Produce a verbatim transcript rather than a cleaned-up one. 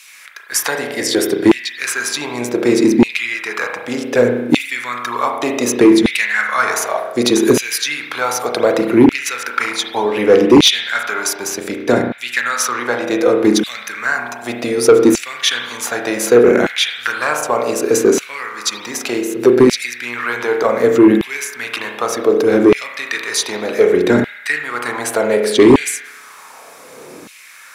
Static is just a page. S S G means the page is being created at the build time. If we want to update this page, we can have I S R, which is S S G plus automatic rebuilds of the page or revalidation after a specific time. We can also revalidate our page on demand with the use of this function inside a server action. The last one is S S R, which in this case, the page is being rendered on every request, making it possible to have a updated H T M L every time. Tell me what I missed on Next.js.